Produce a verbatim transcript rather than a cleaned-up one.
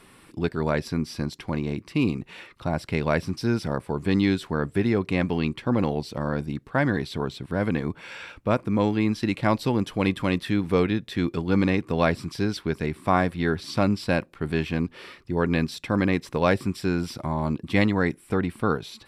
liquor license since twenty eighteen. Class K licenses are for venues where video gambling terminals are the primary source of revenue. But the Moline City Council in twenty twenty-two voted to eliminate the licenses with a five-year sunset provision. The ordinance terminates the licenses on January thirty-first.